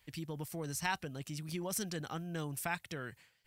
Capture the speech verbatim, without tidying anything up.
to people before this happened. Like, he, he wasn't an unknown factor